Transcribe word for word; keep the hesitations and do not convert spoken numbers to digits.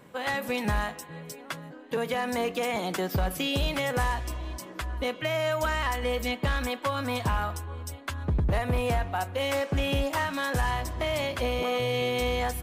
Every night, do Jamaican to sortie in the lot. Me play while I live and come and pull me out. Let me help a baby, please have my life. Hey, hey.